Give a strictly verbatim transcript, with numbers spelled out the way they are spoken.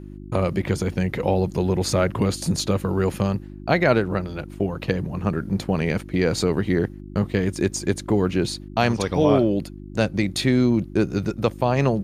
uh, because I think all of the little side quests and stuff are real fun. I got it running at four K, one hundred twenty F P S over here. Okay, it's it's it's gorgeous. I'm like told that the two, the, the, the final